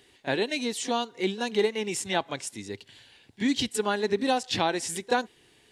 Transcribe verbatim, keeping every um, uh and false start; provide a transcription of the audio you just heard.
Yani Renegade şu an elinden gelen en iyisini yapmak isteyecek. Büyük ihtimalle de biraz çaresizlikten